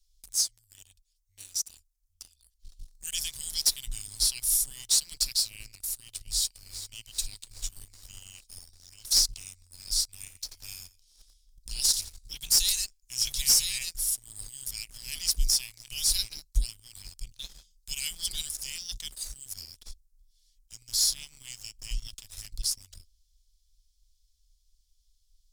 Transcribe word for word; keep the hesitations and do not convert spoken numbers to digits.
super-rated Mazda dealer. Where do you think Horvat's going to go? I saw Frage, someone texted in that Frage was, was maybe talking during the uh, Leafs game last night. Uh, Boston. I've been saying it. Is it been saying it for Horvat? Or at least been saying that. I said that probably won't happen. But I wonder if they look at Horvat in the same way that they look at Hampus Lindholm.